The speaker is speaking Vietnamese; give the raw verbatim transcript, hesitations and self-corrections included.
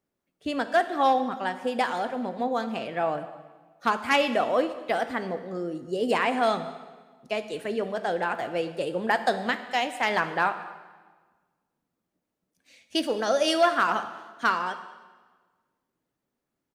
Khi mà kết hôn hoặc là khi đã ở trong một mối quan hệ rồi, họ thay đổi trở thành một người dễ dãi hơn. Cái chị phải dùng cái từ đó tại vì chị cũng đã từng mắc cái sai lầm đó. Khi phụ nữ yêu á, họ họ